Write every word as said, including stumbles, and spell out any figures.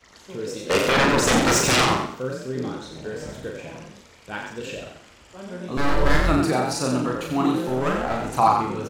to receive it. thirty percent discount. First three months of your subscription. Back to the show. Hello, welcome to episode number twenty-four of the Talking with